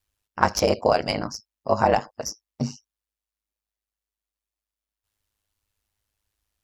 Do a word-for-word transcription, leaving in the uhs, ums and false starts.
a Checo al menos. Ojalá, pues.